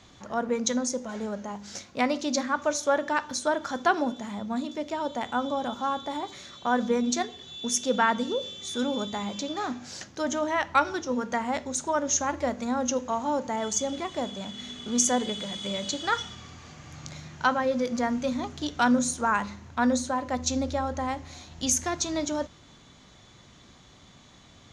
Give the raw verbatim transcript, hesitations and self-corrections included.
और व्यंजनों से पहले होता है, यानी कि जहाँ पर स्वर का स्वर खत्म होता है वहीं पे क्या होता है, अंग और ह आता है और व्यंजन उसके बाद ही शुरू होता है, ठीक ना। तो जो है अंग जो होता है उसको अनुस्वार कहते हैं और जो अह होता है उसे हम क्या कहते हैं, विसर्ग कहते हैं, ठीक ना। अब आइए जानते हैं कि अनुस्वार अनुस्वार का चिन्ह क्या होता है। इसका चिन्ह जो है